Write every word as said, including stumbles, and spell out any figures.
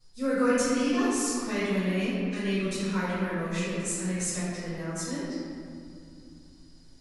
You are going to leave us? Cried Renee, unable to hide her emotion at this unexpected announcement.